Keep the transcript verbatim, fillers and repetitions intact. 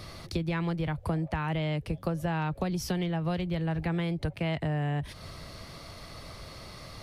Chiediamo di raccontare che cosa, quali sono i lavori di allargamento che eh,